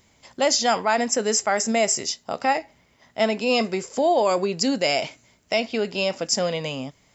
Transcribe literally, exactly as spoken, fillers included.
Let's jump right into this first message, okay? And again, before we do that, thank you again for tuning in.